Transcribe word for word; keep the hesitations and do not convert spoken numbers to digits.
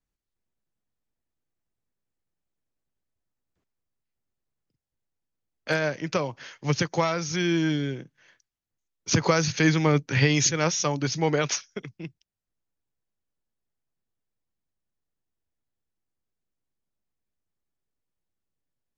É, então, você quase. Você quase fez uma reencenação desse momento.